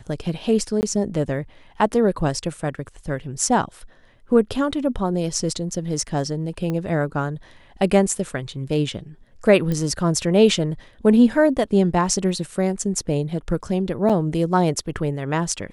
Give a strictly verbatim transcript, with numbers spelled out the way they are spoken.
had hastily sent thither at the request of Frederick the Third himself, who had counted upon the assistance of his cousin, the King of Aragon, against the French invasion. Great was his consternation when he heard that the ambassadors of France and Spain had proclaimed at Rome the alliance between their masters.